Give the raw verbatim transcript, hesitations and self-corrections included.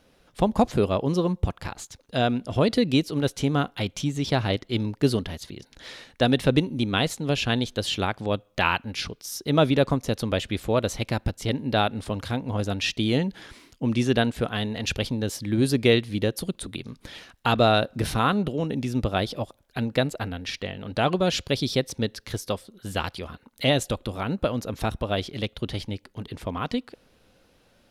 Vom Kopfhörer, unserem Podcast. Ähm, heute geht es um das Thema I T-Sicherheit im Gesundheitswesen. Damit verbinden die meisten wahrscheinlich das Schlagwort Datenschutz. Immer wieder kommt es ja zum Beispiel vor, dass Hacker Patientendaten von Krankenhäusern stehlen, um diese dann für ein entsprechendes Lösegeld wieder zurückzugeben. Aber Gefahren drohen in diesem Bereich auch an ganz anderen Stellen. Und darüber spreche ich jetzt mit Christoph Saatjohann. Er ist Doktorand bei uns am Fachbereich Elektrotechnik und Informatik.